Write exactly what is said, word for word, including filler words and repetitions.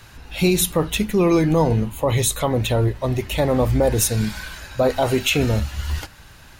He is particularly known for his commentary on the Canon of Medicine by Avicenna.